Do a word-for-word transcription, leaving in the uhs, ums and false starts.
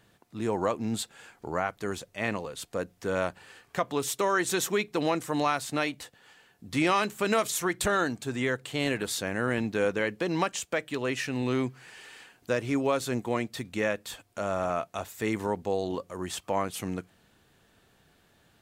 Leo Routen's Raptors analyst. But a uh, couple of stories this week. The one from last night, Dion Phaneuf's return to the Air Canada Centre. And uh, there had been much speculation, Lou, that he wasn't going to get uh, a favorable response from the